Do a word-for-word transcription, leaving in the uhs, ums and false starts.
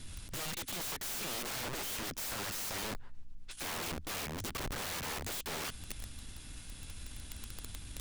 then if you succeed, I wish you'd sell us some fairy bag with the proprietor of the store.